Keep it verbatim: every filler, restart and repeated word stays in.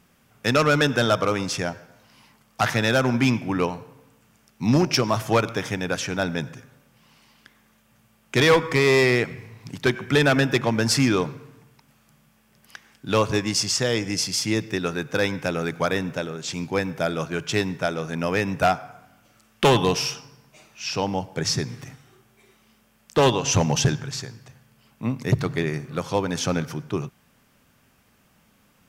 enormemente en la provincia a generar un vínculo mucho más fuerte generacionalmente. Creo que, y estoy plenamente convencido, los de dieciséis, diecisiete, los de treinta, los de cuarenta, los de cincuenta, los de ochenta, los de noventa, todos somos presente. Todos somos el presente. ¿Mm? Esto que los jóvenes son el futuro.